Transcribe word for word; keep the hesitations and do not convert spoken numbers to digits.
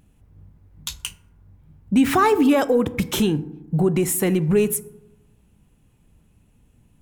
di five year old pikin go dey celebrate